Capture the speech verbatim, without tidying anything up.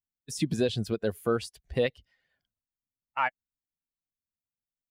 two possessions with their first pick. I